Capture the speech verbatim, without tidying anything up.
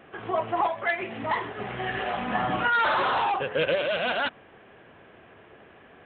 Football break.